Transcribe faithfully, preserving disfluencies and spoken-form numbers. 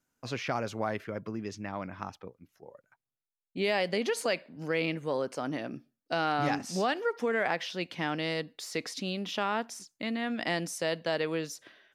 Also shot his wife, who I believe is now in a hospital in Florida. Yeah, they just like rained bullets on him. Um, yes. One reporter actually counted sixteen shots in him and said that it was